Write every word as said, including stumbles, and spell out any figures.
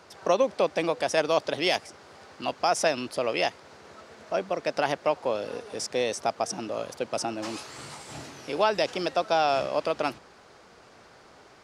Productos tengo que hacer dos, tres viajes, no pasa en un solo viaje. Hoy porque traje poco es que está pasando, estoy pasando en un... Igual de aquí me toca otro transporte.